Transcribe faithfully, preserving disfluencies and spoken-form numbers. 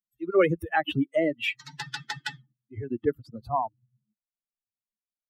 Even when I hit the actually edge, you hear the difference in the tom.